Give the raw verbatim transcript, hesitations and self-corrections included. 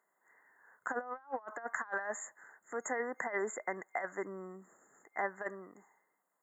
Colora watercolors, Fruterie Paris and Evan Evan